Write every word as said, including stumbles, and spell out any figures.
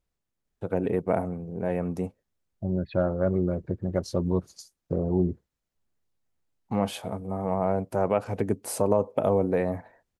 شغال ايه بقى الايام دي؟ أنا شغال تكنيكال سبورت في وي. ما شاء الله، ما انت بقى خريج اتصالات بقى ولا ايه؟